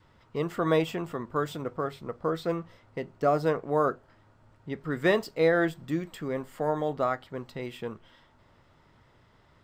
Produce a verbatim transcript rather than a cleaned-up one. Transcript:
information from person to person to person. It doesn't work. It prevents errors due to informal documentation.